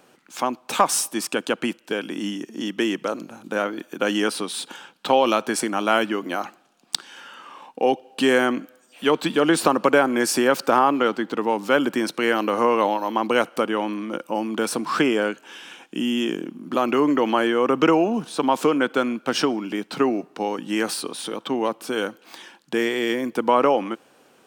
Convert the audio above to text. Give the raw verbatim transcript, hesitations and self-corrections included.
fantastiska kapitel i, i Bibeln där, där Jesus talar till sina lärjungar. Och eh, jag, jag lyssnade på Dennis i efterhand och jag tyckte det var väldigt inspirerande att höra honom. Han berättade om, om det som sker i, bland ungdomar i Örebro som har funnit en personlig tro på Jesus. Så jag tror att eh, det är inte bara dem.